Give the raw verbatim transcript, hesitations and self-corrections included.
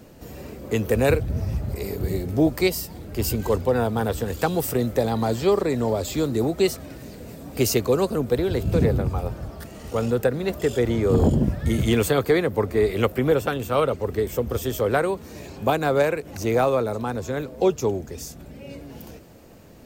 en tener eh, buques que se incorporan a las Armadas Nacionales. Estamos frente a la mayor renovación de buques que se conozca en un periodo en la historia de la Armada. Cuando termine este periodo, y, y en los años que vienen, porque en los primeros años ahora, porque son procesos largos, van a haber llegado a la Armada Nacional ocho buques.